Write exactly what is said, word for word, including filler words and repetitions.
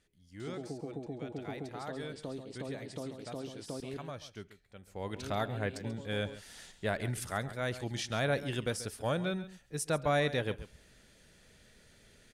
Jürgs und über drei Tage wird hier eigentlich so ein klassisches Kammerstück dann vorgetragen, halt in, äh, ja, in Frankreich. Romy Schneider, ihre beste Freundin, ist dabei, der Rep